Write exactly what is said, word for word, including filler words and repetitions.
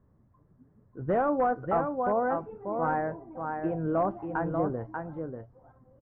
There was there a was forest a fire, fire in Los in Angeles. Los Angeles.